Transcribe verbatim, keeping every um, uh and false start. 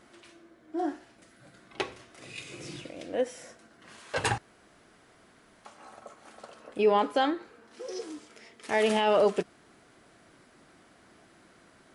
Ah. Strain this. You want some? I already have it open.